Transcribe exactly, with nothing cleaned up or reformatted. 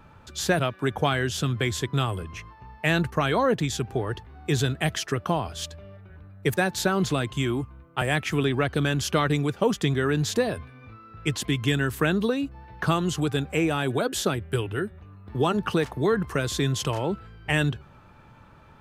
Setup requires some basic knowledge, and priority support is an extra cost. If that sounds like you, I actually recommend starting with Hostinger instead. It's beginner-friendly, comes with an A I website builder, one-click WordPress install, and